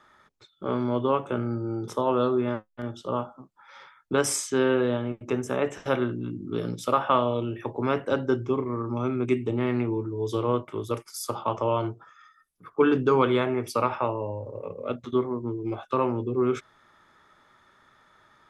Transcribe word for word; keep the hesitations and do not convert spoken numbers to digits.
الموضوع كان صعب أوي يعني بصراحة. بس آه، يعني كان ساعتها ال- يعني بصراحة الحكومات أدت دور مهم جدا يعني، والوزارات ووزارة الصحة طبعا في كل الدول يعني بصراحة أدوا دور محترم ودور